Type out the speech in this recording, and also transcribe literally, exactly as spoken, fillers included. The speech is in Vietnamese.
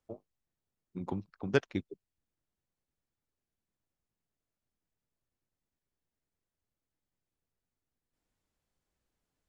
cũng cũng cũng thích kiểu.